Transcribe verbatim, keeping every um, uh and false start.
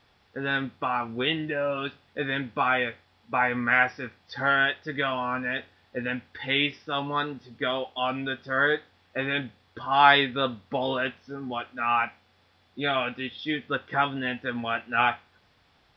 and then buy windows, and then buy a buy a massive turret to go on it, and then pay someone to go on the turret, and then buy the bullets and whatnot, you know, to shoot the Covenant and whatnot.